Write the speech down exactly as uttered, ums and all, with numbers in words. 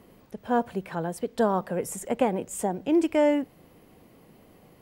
the purpley colour. It's a bit darker. It's again, it's um, indigo,